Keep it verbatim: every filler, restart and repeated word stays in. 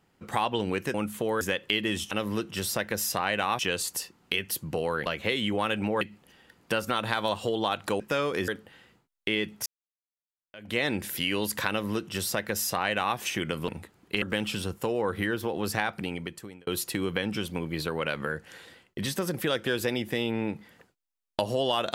The problem with it, one four, is that it is kind of just like a side off. Just it's boring. Like, hey, you wanted more. It does not have a whole lot going though. Is it? It again feels kind of just like a side offshoot of Adventures of Thor. Here's what was happening in between those two Avengers movies or whatever. It just doesn't feel like there's anything, a whole lot of